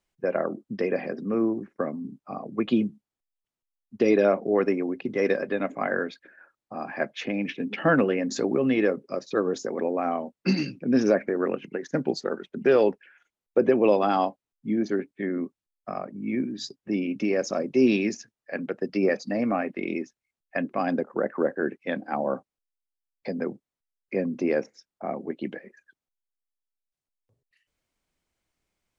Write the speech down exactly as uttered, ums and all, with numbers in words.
that our data has moved from uh, wiki data, or the Wikidata identifiers uh, have changed internally. And so we'll need a, a service that would allow, and this is actually a relatively simple service to build, but that will allow users to uh, use the D S I Ds, and but the D S name I Ds, and find the correct record in our, in the, in D S uh, Wikibase.